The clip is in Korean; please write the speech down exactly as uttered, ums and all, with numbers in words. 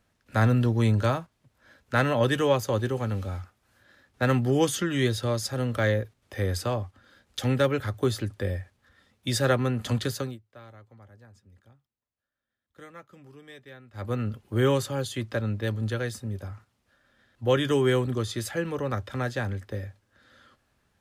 나는 누구인가? 나는 어디로 와서 어디로 가는가? 나는 무엇을 위해서 사는가에 대해서 정답을 갖고 있을 때 이 사람은 정체성이 있다라고 말하지 않습니까? 그러나 그 물음에 대한 답은 외워서 할 수 있다는 데 문제가 있습니다. 머리로 외운 것이 삶으로 나타나지 않을 때